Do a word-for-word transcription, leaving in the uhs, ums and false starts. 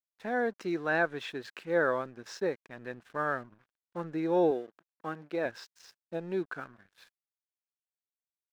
Charity lavishes care on the sick and infirm, on the old, on guests and newcomers.